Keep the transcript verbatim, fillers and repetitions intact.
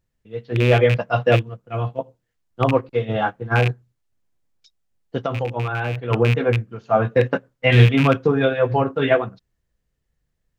De hecho, yo ya había empezado a hacer algunos trabajos, ¿no? Porque al final esto está un poco mal que lo cuente, pero incluso a veces en el mismo estudio de Oporto ya cuando